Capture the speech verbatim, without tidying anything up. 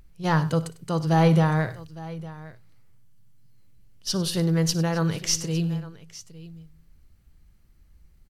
ja, dat, dat wij daar... Dat wij daar soms vinden mensen me daar dan extreem in.